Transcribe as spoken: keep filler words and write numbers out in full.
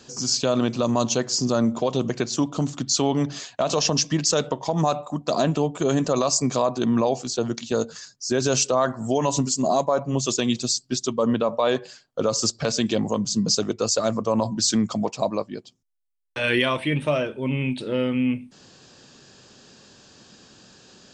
Dieses Jahr mit Lamar Jackson seinen Quarterback der Zukunft gezogen. Er hat auch schon Spielzeit bekommen, hat guten Eindruck äh, hinterlassen. Gerade im Lauf ist er wirklich ja sehr, sehr stark. Wo er noch so ein bisschen arbeiten muss, das denke ich, das bist du bei mir dabei, äh, dass das Passing-Game auch ein bisschen besser wird, dass er einfach da noch ein bisschen komfortabler wird. Äh, ja, auf jeden Fall. Und ähm,